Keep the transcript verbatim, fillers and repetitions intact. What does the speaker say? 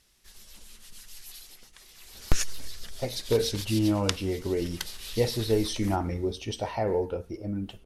Experts of genealogy agree Yesterday's tsunami was just a herald of the imminent